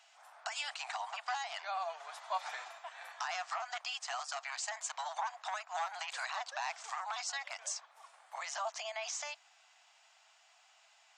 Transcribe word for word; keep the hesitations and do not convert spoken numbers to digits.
But you can call me Brian. Yo, what's poppin'? I have run the details of your sensible one point one litre hatchback through my circuits, resulting in a safe...